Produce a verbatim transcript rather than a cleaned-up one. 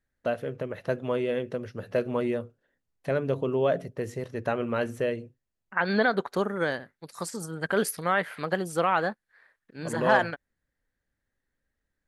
تعرف امتى محتاج ميه، امتى مش محتاج ميه. الكلام ده كله وقت التزهير تتعامل معاه ازاي. عندنا دكتور آه، متخصص بالذكاء الاصطناعي في مجال الزراعة ده، الله. مزهقنا.